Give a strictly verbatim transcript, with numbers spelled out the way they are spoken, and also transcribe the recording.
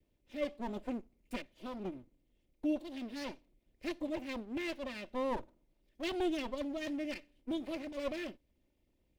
ให้กูมาขึ้นเจ็ดห้องหนึ่งกูก็ทำให้ถ้ากูไม่ทำแม่ก็ด่ากูว่ามึงอ่ะวันวันนึงอ่ะมึงเคยทำอะไรบ้าง